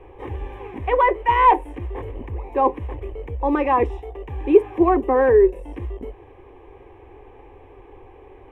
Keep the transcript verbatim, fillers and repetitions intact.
It went fast! Go. Oh my gosh. These poor birds.